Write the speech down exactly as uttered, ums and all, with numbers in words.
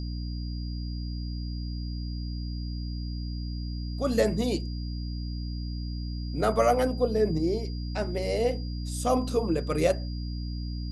kulen hi nabarangan kulen hi ame som thum le pariat